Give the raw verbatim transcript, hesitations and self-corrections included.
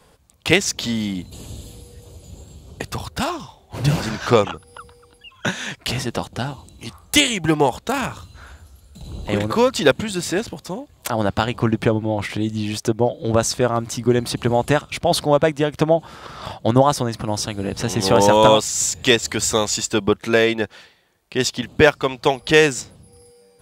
Qu'est-ce qui est en retard? On dirait une com. Qu'est-ce qui est en retard? Il est terriblement en retard. Et le Colt, il a plus de C S pourtant. Ah, on a pas recall depuis un moment, je te l'ai dit justement. On va se faire un petit golem supplémentaire. Je pense qu'on va back directement. On aura son exponentiel golem, ça c'est sûr et certain. Qu'est-ce que ça insiste bot lane? Qu'est-ce qu'il perd comme temps, Kez?